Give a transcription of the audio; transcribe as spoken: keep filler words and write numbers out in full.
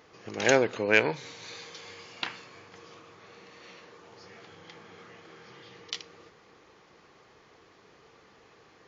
And my other coil